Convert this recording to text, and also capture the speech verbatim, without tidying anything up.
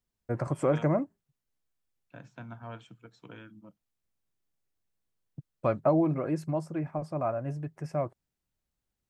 تاخد سؤال لا كمان؟ لا، استنى احاول اشوف لك سؤال بقى. طيب، أول رئيس مصري حصل على نسبة تسعة